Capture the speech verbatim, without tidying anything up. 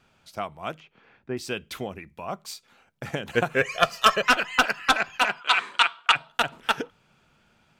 How much? They said twenty bucks. And I